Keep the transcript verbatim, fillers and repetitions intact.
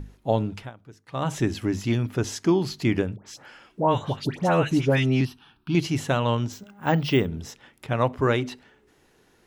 On-campus classes resume for school students, while hospitality venues, beauty salons and gyms can operate